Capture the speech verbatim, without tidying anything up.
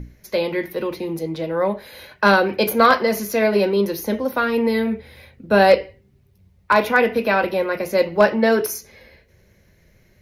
standard fiddle tunes in general. Um, it's not necessarily a means of simplifying them, but I try to pick out, again, like I said, what notes